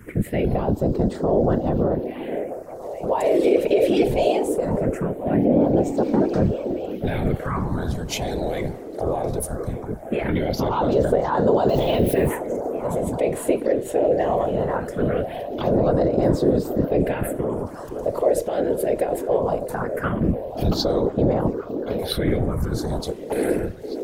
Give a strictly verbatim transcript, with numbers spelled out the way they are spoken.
say God's in control whenever, why, if, if he is in control, why did all this stuff happen to me? Now the problem is you're channeling a lot of different people. Yeah, you well, obviously I'm the one that answers. This is a big secret, so now I'm not coming. I'm the one that answers the gospel, the correspondence at gospel light dot com. And so, email. And so you'll have this answer.